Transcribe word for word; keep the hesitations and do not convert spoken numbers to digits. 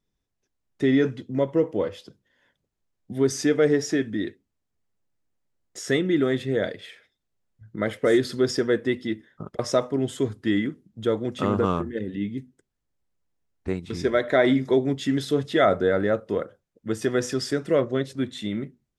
teria uma proposta. Você vai receber cem milhões de reais, mas para isso você vai ter que passar por um sorteio de algum time da Aham, Premier League. Você entendi. vai cair com algum time sorteado, é aleatório. Você vai ser o centroavante do time.